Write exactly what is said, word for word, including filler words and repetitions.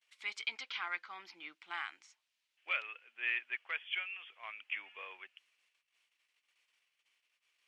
fit into CARICOM's new plans? Well, the, the questions on Cuba, which